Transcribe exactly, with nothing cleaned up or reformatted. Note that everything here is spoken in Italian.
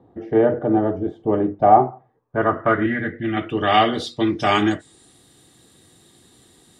Cerca nella gestualità per apparire più naturale e spontanea.